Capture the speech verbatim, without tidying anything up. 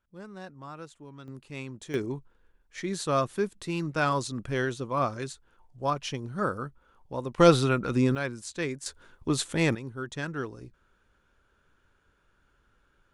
When that modest woman came to, she saw fifteen thousand pairs of eyes watching her while the President of the United States was fanning her tenderly.